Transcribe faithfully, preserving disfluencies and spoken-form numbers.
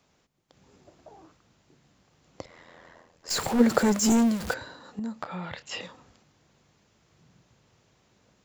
сколько денег на карте